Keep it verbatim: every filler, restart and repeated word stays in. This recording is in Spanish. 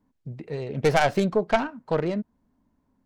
eh, empezar a cinco K corriendo